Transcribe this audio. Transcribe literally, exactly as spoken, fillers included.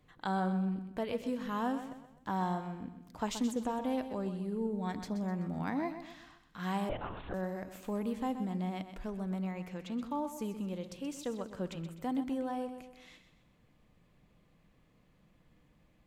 Um, but if you have um, questions about it or you want to learn more, I offer forty-five minute preliminary coaching calls so you can get a taste of what coaching is going to be like.